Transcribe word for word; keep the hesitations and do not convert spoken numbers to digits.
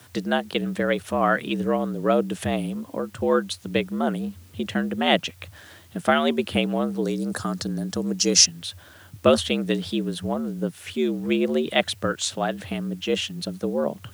did not get him very far either on the road to fame or towards the big money. He turned to magic, and finally became one of the leading continental magicians, boasting that he was one of the few really expert sleight-of-hand magicians of the world.